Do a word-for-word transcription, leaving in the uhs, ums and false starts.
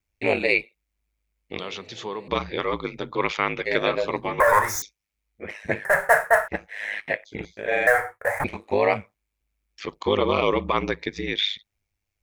ولا ايه؟ الأرجنتين في أوروبا يا راجل، ده الجغرافيا عندك هي كده الأرجنتين خربانة بقى دي. خالص. آه، احنا في الكورة. في الكورة بقى أوروبا عندك كتير.